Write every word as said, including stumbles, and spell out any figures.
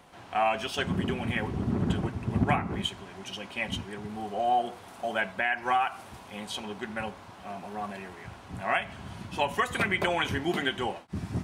uh, just like what we're doing here with, with, with, with rot, basically, which is like cancer. We got to remove all all that bad rot and some of the good metal um, around that area. All right. So first thing I'm going to be doing is removing the door.